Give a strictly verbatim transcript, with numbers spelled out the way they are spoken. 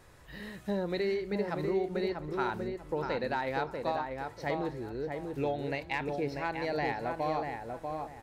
ไม่ได้ไม่ได้ทำรูปไม่ได้ผ่านโปรเซสใดๆครับก็ใช้มือถือลงในแอปพลิเคชันเนี่ยแหละแล้วก็